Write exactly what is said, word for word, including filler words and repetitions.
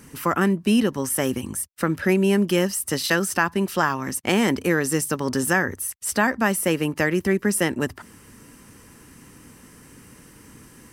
for unbeatable savings. From premium gifts to show-stopping flowers and irresistible desserts, start by saving thirty-three percent with